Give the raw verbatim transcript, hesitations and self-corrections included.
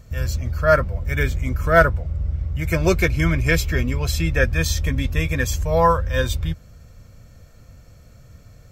is incredible. It is incredible. You can look at human history and you will see that this can be taken as far as people